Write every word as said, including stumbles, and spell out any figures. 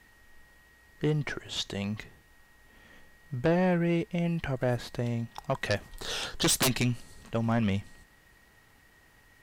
Interesting. Very interesting. Okay. Just thinking. Don't mind me.